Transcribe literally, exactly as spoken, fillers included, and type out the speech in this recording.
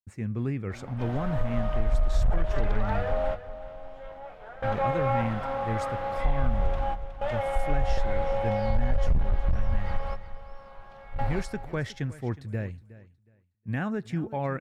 See, in believers, on the one hand, there's the spiritual realm. On the other hand, there's the carnal, the fleshly, the natural dynamic. And here's the question for today. Now that you are